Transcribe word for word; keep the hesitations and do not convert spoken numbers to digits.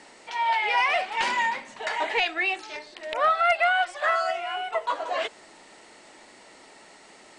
Yay! Okay, Maria's. Oh my gosh, Marlene!